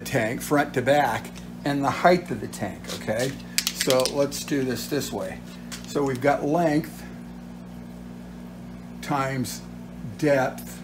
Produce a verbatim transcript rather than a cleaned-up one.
tank front to back and the height of the tank, okay? So let's do this this way. So we've got length times depth